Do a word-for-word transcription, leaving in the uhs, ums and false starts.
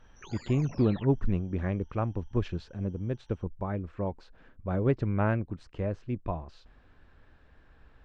He came to an opening behind a clump of bushes and in the midst of a pile of rocks by which a man could scarcely pass.